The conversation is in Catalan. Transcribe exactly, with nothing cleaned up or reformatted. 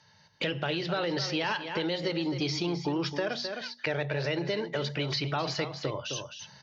El País Valencià té més de vint-i-cinc clústers que representen els principals sectors.